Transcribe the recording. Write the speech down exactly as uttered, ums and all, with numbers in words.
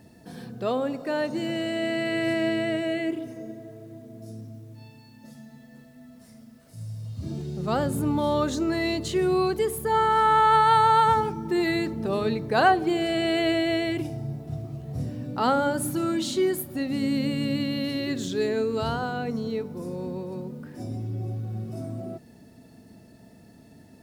Только верь, возможны чудеса, ты только верь, осуществит желание Бог.